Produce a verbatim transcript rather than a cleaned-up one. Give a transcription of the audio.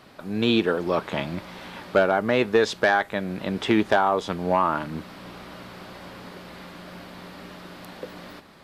neater looking. But I made this back in, in two thousand one.